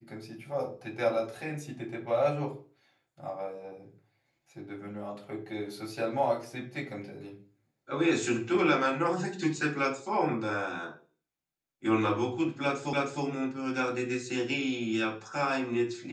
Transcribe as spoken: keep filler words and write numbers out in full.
C'est comme si, tu vois, t'étais à la traîne si t'étais pas à jour. Alors, euh, c'est devenu un truc euh, socialement accepté, comme tu as dit. Ah oui, et surtout là maintenant avec toutes ces plateformes, ben, il y en a beaucoup de plateformes, plateformes où on peut regarder des séries, il y a Prime, Netflix.